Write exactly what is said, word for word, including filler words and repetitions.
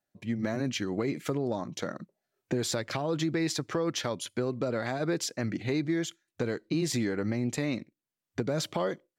you manage your weight for the long term. Their psychology-based approach helps build better habits and behaviors that are easier to maintain. The best part?